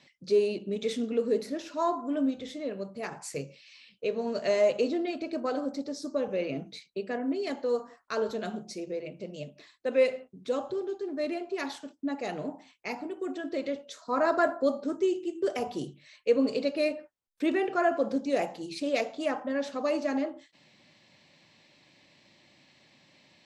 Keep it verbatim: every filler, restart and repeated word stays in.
যে মিউটেশনগুলো হয়েছিল সবগুলো মিউটেশন এর মধ্যে আছে এবং এই জন্য এটাকে বলা হচ্ছে এটা সুপার ভ্যারিয়েন্ট। এই কারণেই এত আলোচনা হচ্ছে এই ভ্যারিয়েন্টটা নিয়ে। তবে যত নতুন ভ্যারিয়েন্টই আসুক না কেন এখনো পর্যন্ত এটা ছড়াবার পদ্ধতি কিন্তু একই এবং এটাকে প্রিভেন্ট করার পদ্ধতিও একই, সেই একই আপনারা সবাই জানেন।